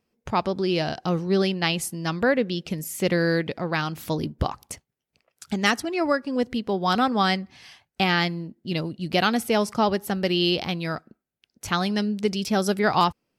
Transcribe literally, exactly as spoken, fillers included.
probably a, a really nice number to be considered around fully booked. And that's when you're working with people one-on-one and, you know, you get on a sales call with somebody and you're telling them the details of your offer.